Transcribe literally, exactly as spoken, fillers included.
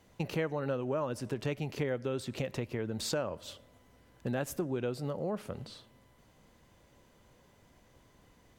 taking care of one another well is that they're taking care of those who can't take care of themselves. And that's the widows and the orphans.